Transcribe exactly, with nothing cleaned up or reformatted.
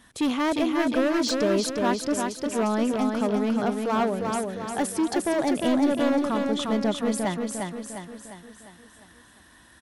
She had in her girlish days practiced the drawing and coloring of flowers, a suitable and amiable accomplishment of her sex.